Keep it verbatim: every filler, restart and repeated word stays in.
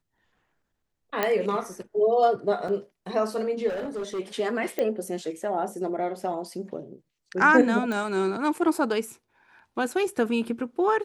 Ah, eu, nossa, você falou da- relacionamento de anos, eu achei que tinha mais tempo, assim, achei que, sei lá, vocês namoraram, sei lá, uns cinco anos. Ah, não, não, não, não, não, foram só dois. Mas foi isso, eu vim aqui pro Porto,